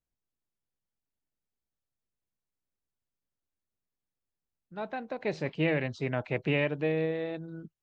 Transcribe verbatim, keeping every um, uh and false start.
No tanto que se quiebren, sino que pierden